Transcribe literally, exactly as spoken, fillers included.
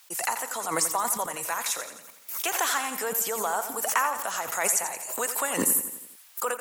Ethical and responsible manufacturing. Get the high-end goods you'll love without the high price tag with Quince. Go to